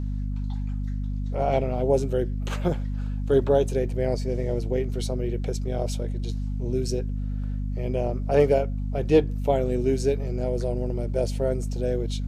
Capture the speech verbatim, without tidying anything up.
I don't know. I wasn't very very bright today, to be honest with you. I think I was waiting for somebody to piss me off so I could just lose it. And um, I think that I did finally lose it, and that was on one of my best friends today, which